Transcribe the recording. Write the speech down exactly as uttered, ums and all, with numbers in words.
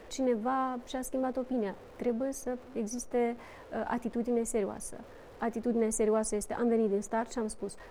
cineva și-a schimbat opinia. Trebuie să existe uh, atitudine serioasă. Atitudinea serioasă este, am venit din start și am spus,